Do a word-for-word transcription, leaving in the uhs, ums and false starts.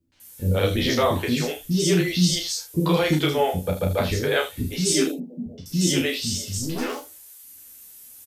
Euh, mais j'ai pas l'impression. S'ils réussissent correctement, pas, pas, pas super. Et s'ils réussissent bien,